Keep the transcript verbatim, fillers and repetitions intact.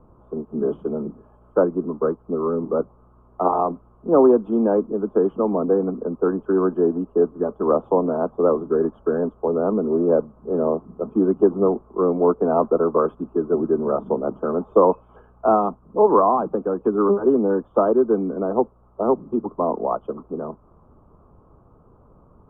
some condition and try to give him a break from the room. But, um, you know, we had Gene Knight Invitational Monday, and, and thirty-three of our J V kids got to wrestle in that, so that was a great experience for them. And we had, you know, a few of the kids in the room working out that are varsity kids that we didn't wrestle in that tournament. So uh, overall, I think our kids are ready and they're excited, and, and I hope I hope people come out and watch them, you know.